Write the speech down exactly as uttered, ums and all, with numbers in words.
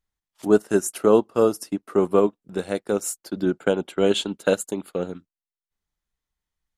With his troll post he provoked the hackers to do penetration testing for him.